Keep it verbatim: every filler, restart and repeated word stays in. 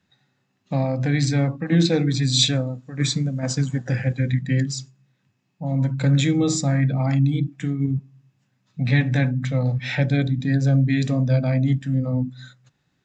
Uh, there is a producer which is uh, producing the message with the header details. On the consumer side, I need to get that uh, header details, and based on that, I need to you know